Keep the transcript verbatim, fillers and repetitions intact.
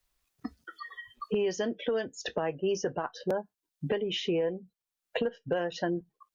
He is influenced by Geezer Butler, Billy Sheehan, Cliff Burton,